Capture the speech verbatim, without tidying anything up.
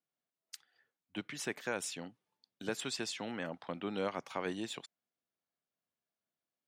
Depuis sa création, l'association met un point d'honneur à travailler sur